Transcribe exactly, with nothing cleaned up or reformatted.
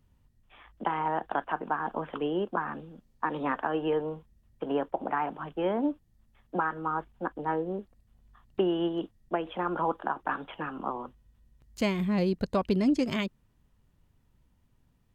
ដែលរដ្ឋាភិបាលអូស្ត្រាលីបានអនុញ្ញាតឲ្យយើងធានាពុកម្ដាយរបស់យើងបានមកស្នាក់នៅពីបីឆ្នាំរហូតដល់ប្រាំឆ្នាំអូនចាហើយបន្ទាប់ពីហ្នឹងយើងអាច